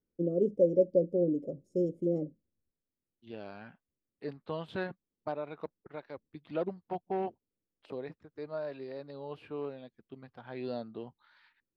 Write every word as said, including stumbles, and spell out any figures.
Minorista, directo al público, sí, final. Ya. Entonces, para reco- recapitular un poco sobre este tema de la idea de negocio en la que tú me estás ayudando,